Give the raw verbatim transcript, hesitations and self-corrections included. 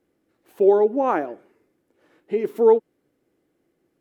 For a while. He, for a